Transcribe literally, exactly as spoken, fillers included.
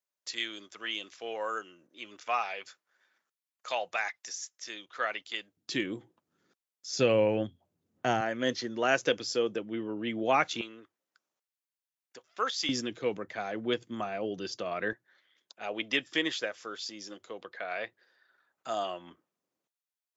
two and three and four and even five call back to to Karate Kid two. So uh, I mentioned last episode that we were rewatching the first season of Cobra Kai with my oldest daughter. Uh, we did finish that first season of Cobra Kai. Um,